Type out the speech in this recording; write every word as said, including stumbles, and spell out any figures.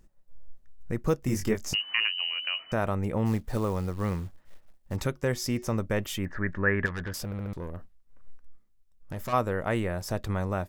They put these gifts sat on the only pillow in the room, and took their seats on the bedsheets we'd laid over the cement floor. My father, Aya, sat to my left,